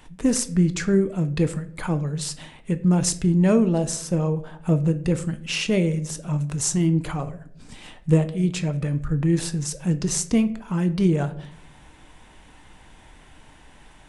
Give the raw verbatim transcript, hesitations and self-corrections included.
This be true of different colors. It must be no less so of the different shades of the same color, that each of them produces a distinct idea